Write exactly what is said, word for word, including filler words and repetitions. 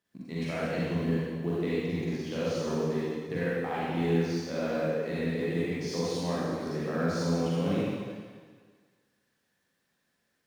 and try to implement what they think is just or what they their ideas, uh, and they they think so smart because they've earned so much money.